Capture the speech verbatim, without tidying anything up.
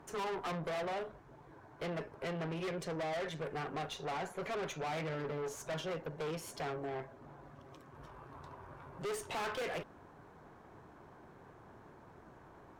small umbrella in the in the medium to large, but not much less. Look how much wider it is, especially at the base down there. This pocket, I